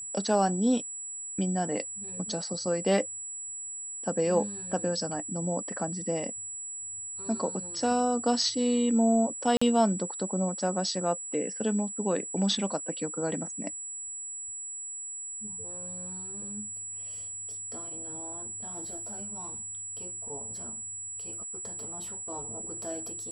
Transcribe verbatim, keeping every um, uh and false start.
お茶碗にみんなでお茶注いで食べよう、うん、食べようじゃない、飲もうって感じで、なんかお茶菓子も台湾独特のお茶菓子があって、それもすごい面白かった記憶がありますね。うーん、行きたいな。あ、じゃあ台湾結構、じゃあ計画立てましょうか。もう具体的